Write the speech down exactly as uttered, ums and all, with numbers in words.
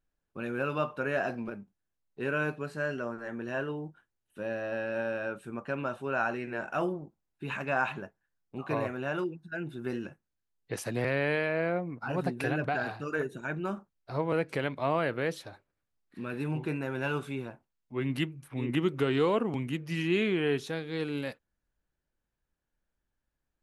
ونعملها له بقى بطريقة أجمد. إيه رأيك مثلا لو نعملها له في في مكان مقفول علينا، أو في حاجة أحلى، ممكن اه، نعملها له مثلا في فيلا. يا سلام، هو عارف ده الفيلا الكلام بتاعت بقى. طارق صاحبنا؟ هو ده الكلام، اه يا باشا. ما دي و- ممكن نعملها له فيها. ونجيب ونجيب الجيار ونجيب دي جي يشغل.